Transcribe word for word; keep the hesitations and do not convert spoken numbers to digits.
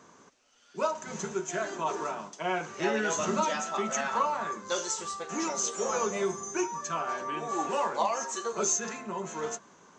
Welcome to the jackpot round, and yeah, here's tonight's featured prize. No disrespect. We'll spoil you big time in Ooh, Florence, Florence a city known for its